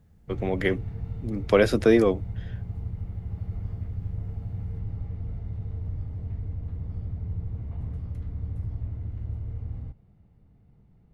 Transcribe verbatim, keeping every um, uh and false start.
Pues como que, por eso te digo,